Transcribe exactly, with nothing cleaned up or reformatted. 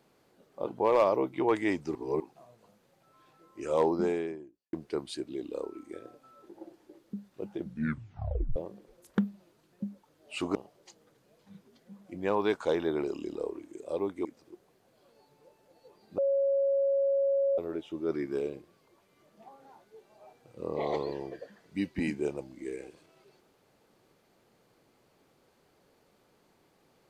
ಅವ್ರು ಬಹಳ ಆರೋಗ್ಯವಾಗೇ ಇದ್ರು. ಅವರು ಯಾವುದೇ ಸಿಂಪ್ಟಮ್ಸ್ ಇರಲಿಲ್ಲ ಅವರಿಗೆ. ಮತ್ತೆ ಶುಗರ್ ಇನ್ಯಾವುದೇ ಕಾಯಿಲೆಗಳಿರಲಿಲ್ಲ ಅವರಿಗೆ, ಆರೋಗ್ಯವಿದ್ರು. ನೋಡಿ ಶುಗರ್ ಇದೆ, ಬಿ ಪಿ ಇದೆ ನಮಗೆ.